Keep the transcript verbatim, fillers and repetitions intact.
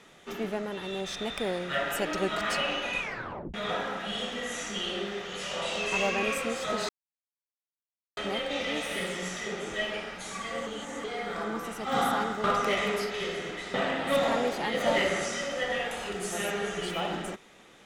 Wie wenn man eine Schnecke zerdrückt. Aber wenn es nicht die Schnecke ist, dann muss es etwas sein, wo es gibt. Es kann nicht einfach...